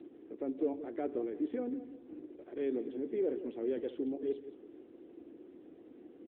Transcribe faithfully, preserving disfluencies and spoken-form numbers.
Por tanto, acato la decisión, haré lo que se me pida, la responsabilidad que asumo es